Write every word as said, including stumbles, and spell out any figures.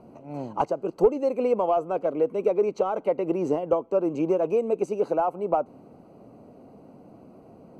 अच्छा, फिर थोड़ी देर के लिए मवाजना कर लेते हैं कि अगर ये चार कैटेगरीज हैं, डॉक्टर, इंजीनियर, अगेन मैं किसी के खिलाफ नहीं बात